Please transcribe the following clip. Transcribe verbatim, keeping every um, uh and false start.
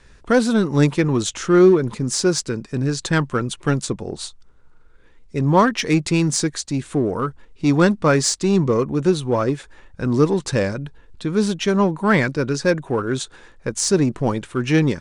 President Lincoln was true and consistent in his temperance principles. In March eighteen sixty-four, he went by steamboat with his wife and little Tad to visit General Grant at his headquarters at City Point, Virginia.